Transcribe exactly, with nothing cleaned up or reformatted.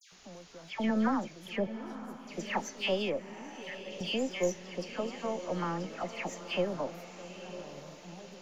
On a month with the taxpayers, this was the total amount of tax payable.